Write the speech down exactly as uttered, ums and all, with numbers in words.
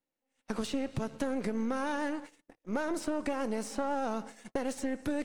하고 싶었던 그 말 마음속 안에서 나를 슬프게